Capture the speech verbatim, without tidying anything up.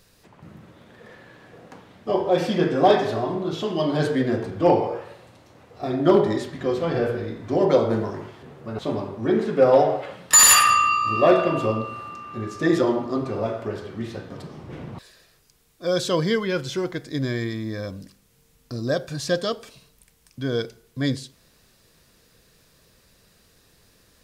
Oh, I see that the light is on. Someone has been at the door. I know this because I have a doorbell memory. When someone rings the bell, the light comes on and it stays on until I press the reset button. Uh, so here we have the circuit in a, um, a lab setup. The main